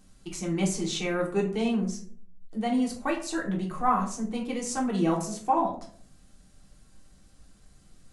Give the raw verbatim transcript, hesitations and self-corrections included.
makes him miss his share of good things. Then he is quite certain to be cross and think it is somebody else's fault.